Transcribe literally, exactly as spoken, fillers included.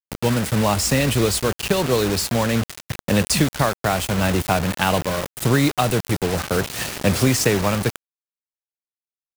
A woman from Los Angeles were killed early this morning in a two-car crash on ninety-five in Attleboro. Three other people were hurt, and police say one of the